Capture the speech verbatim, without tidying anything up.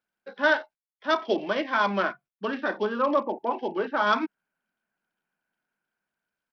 ถ้าถ้าผมไม่ทำอ่ะ บริษัทควรจะต้องมาปกป้องผมด้วยซ้ำ